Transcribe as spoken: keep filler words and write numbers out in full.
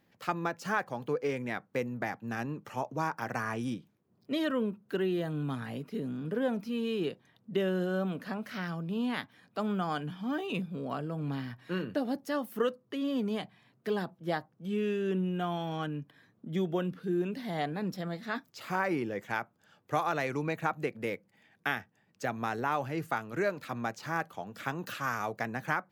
ธรรมชาติของตัวเองเนี่ยเป็นแบบนั้นเพราะว่าอะไรนี่ลุงเกรียงหมายถึงเรื่องที่เดิมค้างคาวเนี่ยต้องนอนห้อยหัวลงมาแต่ว่าเจ้าฟรุตตี้เนี่ยกลับอยากยืนนอนอยู่บนพื้นแทนนั่นใช่ไหมคะใช่เลยครับเพราะอะไรรู้ไหมครับเด็กๆอ่ะจะมาเล่าให้ฟังเรื่องธรรมชาติของค้างคาวกันนะครับ